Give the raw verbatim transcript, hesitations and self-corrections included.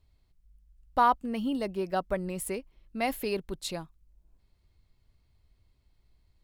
ਪਾਪ ਨਹੀਂ ਲਗੇਗਾ ਪੜ੍ਹਨੇ ਸੇ? ਮੈਂ ਫੇਰ ਪੁੱਛਿਆ.